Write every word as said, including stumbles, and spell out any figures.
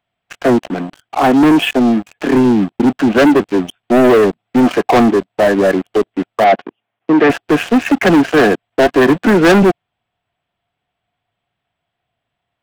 statement, I mentioned three representatives who were being seconded by their respective parties. And I specifically said that the representative